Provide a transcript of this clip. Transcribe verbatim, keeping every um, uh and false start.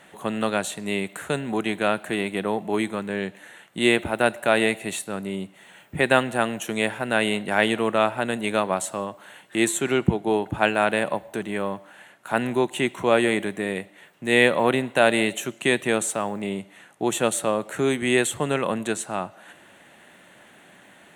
건너가시니 큰 무리가 그에게로 모이거늘 이에 바닷가에 계시더니 회당장 중에 하나인 야이로라 하는 이가 와서 예수를 보고 발 아래 엎드려 간곡히 구하여 이르되 내 어린 딸이 죽게 되었사오니 오셔서 그 위에 손을 얹으사